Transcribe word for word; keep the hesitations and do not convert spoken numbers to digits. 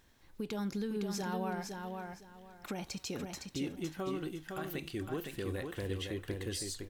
we don't lose, we don't our, lose our gratitude. gratitude. You, you probably, you probably, I think you would feel that gratitude because